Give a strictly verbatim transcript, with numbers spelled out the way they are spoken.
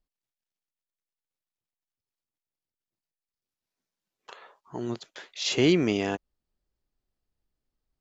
Anladım. Şey mi yani?